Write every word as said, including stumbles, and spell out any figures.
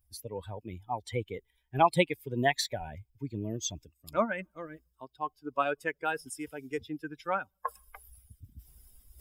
that'll help me, I'll take it. And I'll take it for the next guy if we can learn something from it. All right, all right. I'll talk to the biotech guys and see if I can get you into the trial.